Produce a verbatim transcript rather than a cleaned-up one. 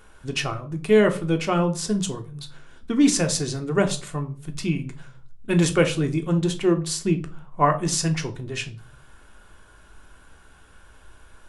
for the child, the care for the child's sense organs, the recesses and the rest from fatigue, and especially the undisturbed sleep are essential conditions.